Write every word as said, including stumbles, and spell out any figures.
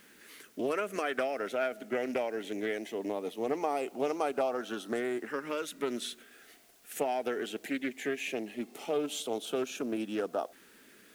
One of my daughters, I have the grown daughters and grandchildren, all this. One of my one of my daughters is married. Her husband's father is a pediatrician who posts on social media about